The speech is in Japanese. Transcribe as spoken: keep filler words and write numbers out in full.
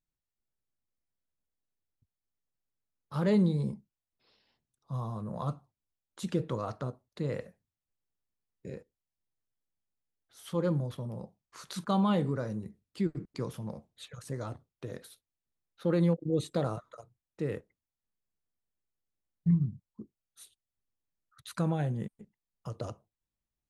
あれにあのあチケットが当たって、でそれもそのふつかまえぐらいに急遽その知らせがあって、それに応募したら当たって、うん、ふつかまえに当たっ